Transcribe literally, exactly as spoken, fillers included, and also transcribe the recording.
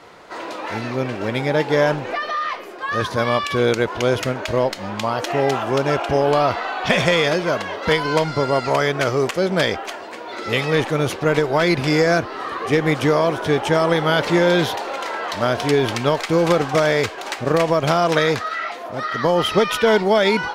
England winning it again. This time up to replacement prop Mako Vunipola. Hey, there's a big lump of a boy in the hoof, isn't he? The English going to spread it wide here. Jamie George to Charlie Matthews. Matthews knocked over by Robert Harley. But the ball switched out wide.